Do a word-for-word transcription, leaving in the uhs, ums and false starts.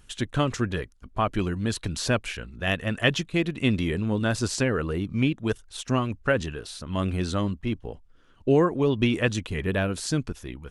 to contradict the popular misconception that an educated Indian will necessarily meet with strong prejudice among his own people, or will be educated out of sympathy with